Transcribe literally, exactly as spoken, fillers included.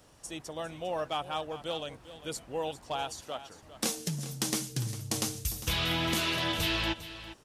to learn more about how we're building this world-class structure.